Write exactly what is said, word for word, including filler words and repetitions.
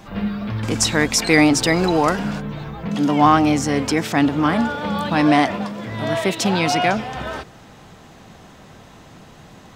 It's her experience during the war. And Luong is a dear friend of mine who I met over fifteen years ago.